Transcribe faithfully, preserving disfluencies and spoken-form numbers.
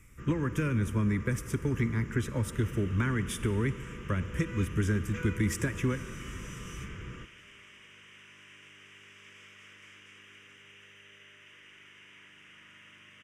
Laura Dern has won the Best Supporting Actress Oscar for Marriage Story. Brad Pitt was presented with the statuette.